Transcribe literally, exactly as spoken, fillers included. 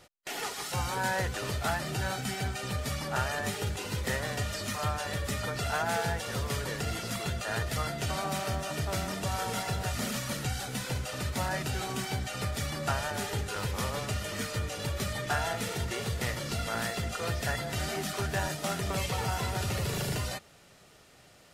Why do I love you? I that's why, because I know that it's good time for forever. Why do I love you? I think that's why, because I know it's good time for forever.